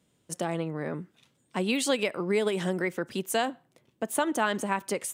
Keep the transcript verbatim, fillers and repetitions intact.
dining room. I usually get really hungry for pizza, but sometimes I have to